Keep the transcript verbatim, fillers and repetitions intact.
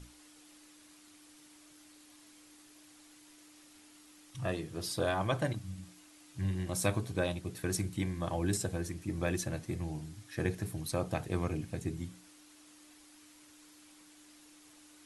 ايوه بس عامة يعني. مم، بس انا كنت ده يعني كنت في ريسنج تيم او لسه في ريسنج تيم بقالي سنتين، وشاركت في المسابقة بتاعت ايفر اللي فاتت دي.